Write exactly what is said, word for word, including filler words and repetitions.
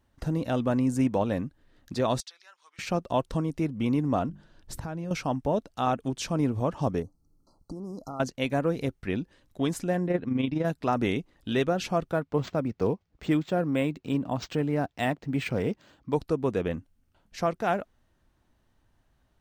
Anthony Albanese বলেন যে অস্ট্রেলিয়ার ভবিষ্যৎ অর্থনীতির বিনির্মাণ স্থানীয় সম্পদ আর উৎস নির্ভর হবে। তিনি আজ এগারোই এপ্রিল কুইন্সল্যান্ডের মিডিয়া ক্লাবে লেবার সরকার প্রস্তাবিত future made in Australia act বিষয়ে বক্তব্য দেবেন। সরকার